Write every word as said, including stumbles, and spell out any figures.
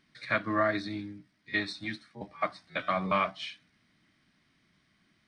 Caberizing is used for parts that are large.